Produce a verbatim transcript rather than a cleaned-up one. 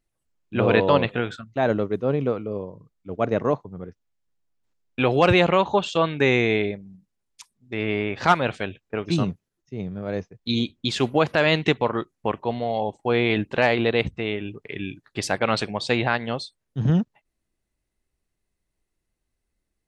Los Los, bretones creo que son. claro, los bretones y los, los, los guardias rojos, me parece. Los guardias rojos son de, de Hammerfell, creo que Sí, son. sí, me parece. Y, y supuestamente por, por cómo fue el tráiler este, el, el que sacaron hace como seis años, Ujú.